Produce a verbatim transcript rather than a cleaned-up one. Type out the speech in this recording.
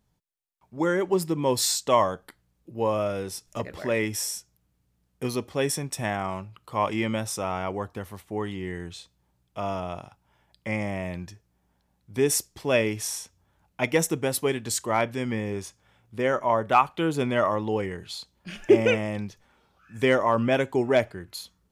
Where it was the most stark was a place, it was a place in town called E M S I. I worked there for four years. Uh, and this place, I guess the best way to describe them is there are doctors and there are lawyers and there are medical records.